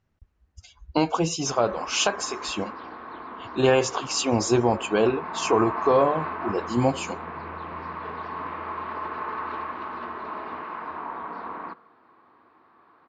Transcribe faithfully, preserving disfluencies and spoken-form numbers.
On précisera dans chaque section les restrictions éventuelles sur le corps ou la dimension.